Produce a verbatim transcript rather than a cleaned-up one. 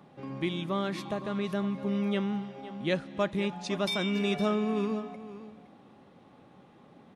बिल्वाष्टकमिदं पुण्यं यः पठेच्छिव सन्निधौ